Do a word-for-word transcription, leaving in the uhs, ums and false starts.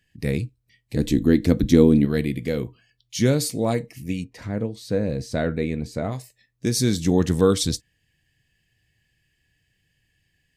day. Got you a great cup of joe and you're ready to go. Just like the title says, Saturday in the South. This is Georgia Versus.